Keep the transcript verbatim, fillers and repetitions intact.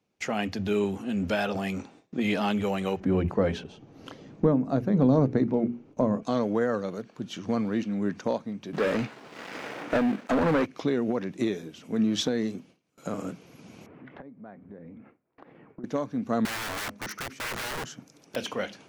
trying to do in battling the ongoing opioid crisis? Well, I think a lot of people are unaware of it, which is one reason we're talking today. And I want to make clear what it is. When you say uh, Take Back Day, we're talking primarily about prescription drugs. That's correct.